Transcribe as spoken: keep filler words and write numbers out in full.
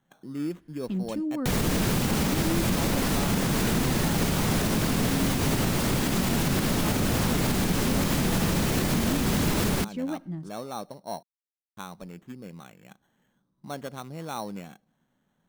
Leave your phone atแล้วเราต้องออกทางไปในที่ใหม่ๆเนี่ยมันจะทำให้เราเนี่ย